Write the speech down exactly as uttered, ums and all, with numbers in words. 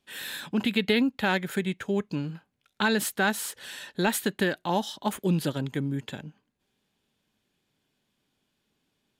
Und die Gedenktage für die Toten, alles das lastete auch auf unseren Gemütern.